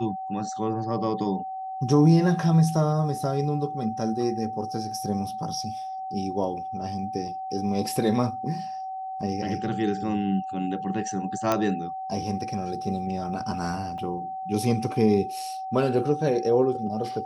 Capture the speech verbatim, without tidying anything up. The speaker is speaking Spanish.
tú? ¿Cómo has, cómo has tratado todo? Yo bien acá me estaba, me estaba viendo un documental de, de deportes extremos, parce. Y wow, la gente es muy extrema. Hay, ¿A qué hay te refieres gente, con, con deporte extremo que estabas viendo? hay gente que no le tiene miedo a, na- a nada. Yo, yo siento que, bueno, yo creo que he evolucionado respecto